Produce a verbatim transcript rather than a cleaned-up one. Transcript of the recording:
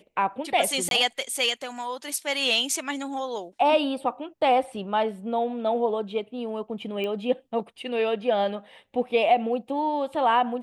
Tipo assim, Acontece, você né? ia ter, você ia ter uma outra experiência, mas não rolou. É isso, acontece, mas não não rolou de jeito nenhum. Eu continuei odiando, eu continuei odiando, porque é muito, sei lá, muito